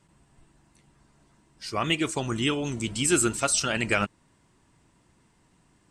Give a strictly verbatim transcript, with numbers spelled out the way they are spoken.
Schwammige Formulierungen wie diese sind fast schon eine Garantie.